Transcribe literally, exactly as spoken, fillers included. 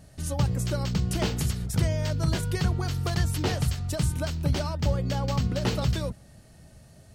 So I can start the text. Scandalous, get a whiff for this miss. Just left the yard boy, now I'm blessed. I feel